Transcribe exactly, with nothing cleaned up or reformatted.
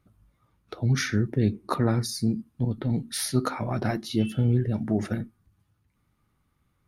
同时被克拉斯诺登斯卡瓦大街分为两部分。